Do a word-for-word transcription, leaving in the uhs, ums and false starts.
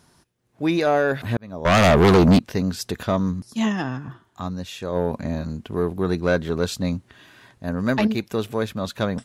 We are having a lot of really neat things to come yeah. on this show, and we're really glad you're listening. And remember, I, keep those voicemails coming.